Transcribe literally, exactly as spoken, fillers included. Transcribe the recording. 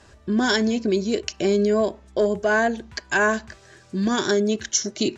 ma anyek mi yek enyo obal ak ma anyek chuki